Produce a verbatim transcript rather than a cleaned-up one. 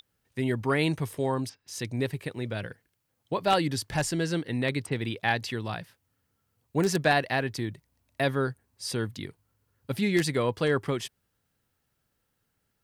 then your brain performs significantly better. What value does pessimism and negativity add to your life? When has a bad attitude ever served you? A few years ago, a player approached